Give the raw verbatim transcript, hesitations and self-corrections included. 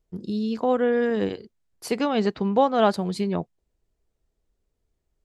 이거를 지금은 이제 돈 버느라 정신이 없